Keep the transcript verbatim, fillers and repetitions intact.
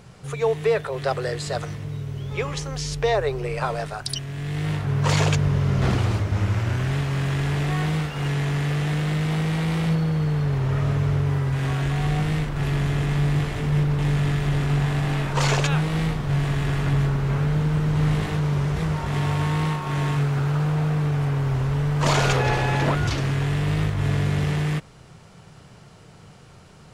For your vehicle, double oh seven. Use them sparingly, however.